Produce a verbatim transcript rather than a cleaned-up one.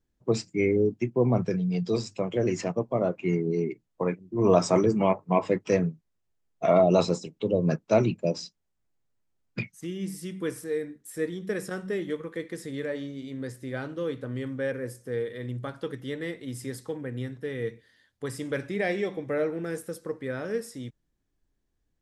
Pues qué tipo de mantenimientos están realizando para que, por ejemplo, las sales no, no afecten a las estructuras metálicas. Sí, sí, sí, pues eh, sería interesante. Yo creo que hay que seguir ahí investigando y también ver este, el impacto que tiene y si es conveniente, pues invertir ahí o comprar alguna de estas propiedades y